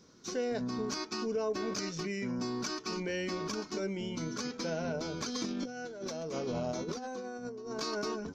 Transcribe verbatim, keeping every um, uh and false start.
certo por algum desvio, no meio do caminho ficar. Lá, lá, lá, lá, lá, lá, lá.